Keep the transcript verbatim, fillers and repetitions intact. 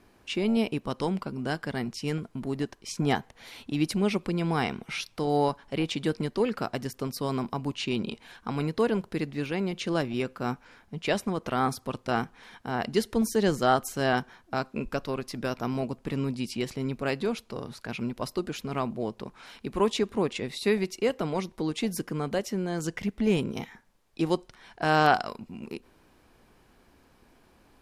и потом, когда карантин будет снят. И ведь мы же понимаем, что речь идет не только о дистанционном обучении, а мониторинг передвижения человека, частного транспорта, диспансеризация, которой тебя там могут принудить, если не пройдешь, то, скажем, не поступишь на работу и прочее, прочее. Все ведь это может получить законодательное закрепление. И вот